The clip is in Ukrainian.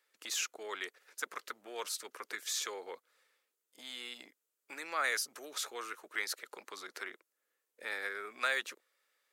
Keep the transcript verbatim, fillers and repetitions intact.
якійсь школі. Це протиборство проти всього. І немає двох схожих українських композиторів. Навіть